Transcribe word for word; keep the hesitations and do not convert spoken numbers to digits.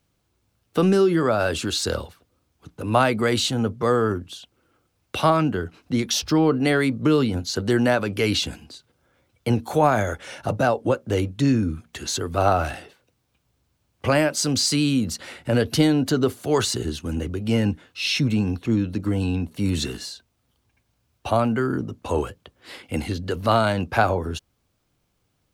Familiarize yourself with the migration of birds. Ponder the extraordinary brilliance of their navigations. Inquire about what they do to survive. Plant some seeds and attend to the forces when they begin shooting through the green fuses. Ponder the poet and his divine powers